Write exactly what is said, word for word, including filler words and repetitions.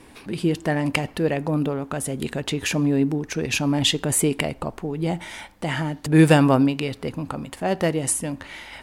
Hirtelen kettőre gondolok, az egyik a Csíksomlyói búcsú, és a másik a Székelykapu, ugye? Tehát bőven van még értékünk, amit felterjesztünk.